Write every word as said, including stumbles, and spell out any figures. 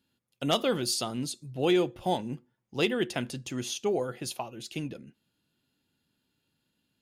Another of his sons, Boyo Pong, later attempted to restore his father's kingdom.